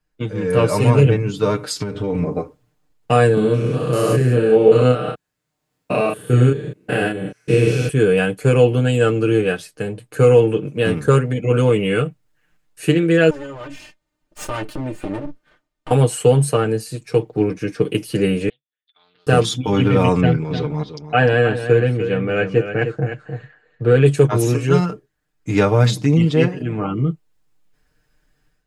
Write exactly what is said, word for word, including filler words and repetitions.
Hı hı, Ee, tavsiye ama ederim. henüz daha kısmet olmadı. Aynen. Yani tutuyor. Yani kör olduğuna inandırıyor gerçekten. Kör oldu, yani Hmm. kör bir rolü oynuyor. Film biraz yavaş, sakin bir film. Ama son sahnesi çok vurucu, çok etkileyici. Tamam, Ya bu spoiler gibi bir almayayım o sen. zaman. Aynen aynen söylemeyeceğim, merak etme. Böyle çok vurucu, Aslında yavaş izlediğin deyince film var mı?